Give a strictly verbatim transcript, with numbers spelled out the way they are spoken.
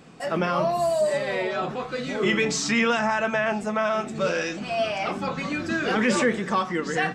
amounts. Hey, uh, fuck are you? Even Sheila had a man's amount, but... Hey. I'll fuck you too. I'm just drinking coffee over here.